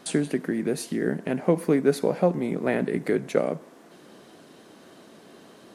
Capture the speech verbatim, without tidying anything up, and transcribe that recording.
master's degree this year, and hopefully this will help me land a good job.